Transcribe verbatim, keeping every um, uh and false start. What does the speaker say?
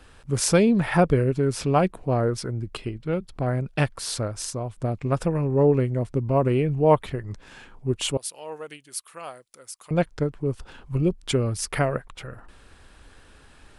The same habit is likewise indicated by an excess of that lateral rolling of the body in walking, which was already described as connected with voluptuous character.